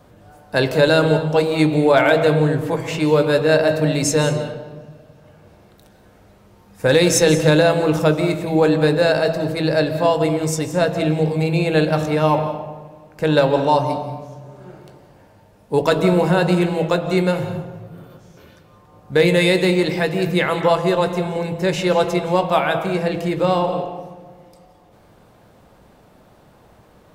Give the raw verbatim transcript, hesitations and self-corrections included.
الكلام الطيب وعدم الفحش وبذاءة اللسان، فليس الكلام الخبيث والبذاءة في الألفاظ من صفات المؤمنين الأخيار، كلا والله. أقدم هذه المقدمة بين يدي الحديث عن ظاهرة منتشرة وقع فيها الكبار